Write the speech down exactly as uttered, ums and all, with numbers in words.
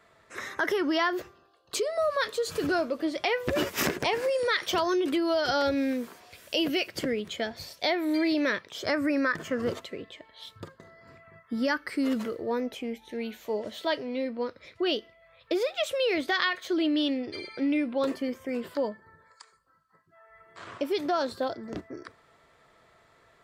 Okay, we have two more matches to go because every every match I want to do a um a victory chest. Every match, every match a victory chest. Yakub one two three four. It's like noob one. Wait, is it just me or does that actually mean noob one two three four? If it does, that.